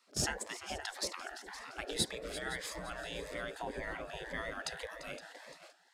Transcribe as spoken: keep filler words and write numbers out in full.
sense the hint of a stutter. Like, you speak very fluently, very coherently, very articulately.